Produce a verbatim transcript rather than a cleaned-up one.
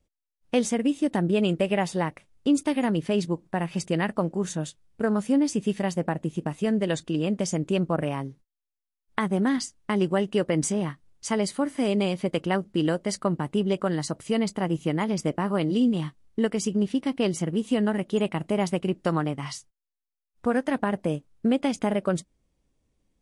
El servicio también integra Slack, Instagram y Facebook para gestionar concursos, promociones y cifras de participación de los clientes en tiempo real. Además, al igual que OpenSea, Salesforce N F T Cloud Pilot es compatible con las opciones tradicionales de pago en línea, lo que significa que el servicio no requiere carteras de criptomonedas. Por otra parte, Meta está reconstruyendo